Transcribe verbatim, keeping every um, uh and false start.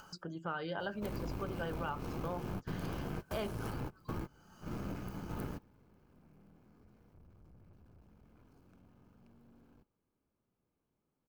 Spotify, alla fine c'è Spotify Wrapped, no? Ecco.